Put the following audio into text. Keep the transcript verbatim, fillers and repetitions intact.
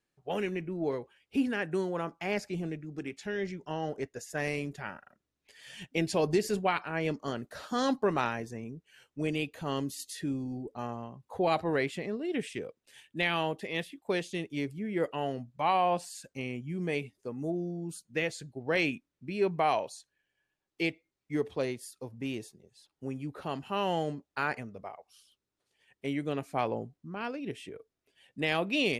want him to do, or he's not doing what I'm asking him to do, but it turns you on at the same time. And so this is why I am uncompromising when it comes to uh, cooperation and leadership. Now, to answer your question, if you're your own boss and you make the moves, that's great. Be a boss at your place of business. When you come home, I am the boss, and you're going to follow my leadership. Now, again,